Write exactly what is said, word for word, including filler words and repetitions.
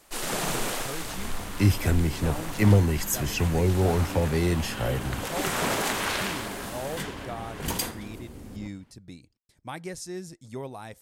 Ich kann mich noch immer nicht zwischen Volvo und V W entscheiden. My guess is your life